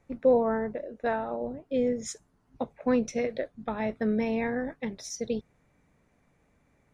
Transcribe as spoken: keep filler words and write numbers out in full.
The board, though, is appointed by the mayor and city.